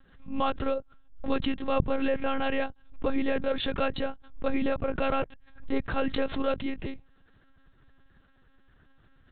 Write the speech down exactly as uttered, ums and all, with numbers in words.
मात्र क्वचित वापरल्या जाणाऱ्या पहिल्या दर्शकाच्या पहिल्या प्रकारात ते खालच्या सुरात येते.